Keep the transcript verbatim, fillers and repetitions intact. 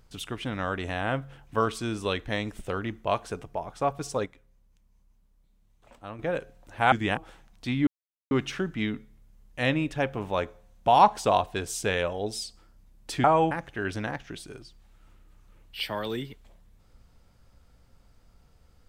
subscription and already have versus like paying thirty bucks at the box office. Like, I don't get it. How do the do you attribute any type of like box office sales to actors and actresses? Charlie,